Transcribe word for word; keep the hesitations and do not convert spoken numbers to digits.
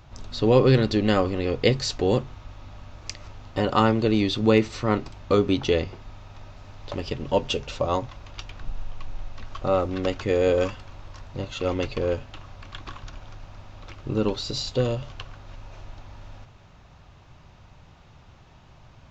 So what we're going to do now, we're going to go export, and I'm going to use wavefront obj to make it an object file. Um, make a, actually I'll make a little sister.